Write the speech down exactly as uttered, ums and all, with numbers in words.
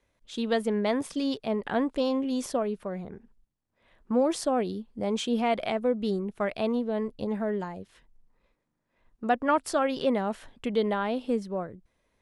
She was immensely and unfeignedly sorry for him, more sorry than she had ever been for anyone in her life, but not sorry enough to deny his word.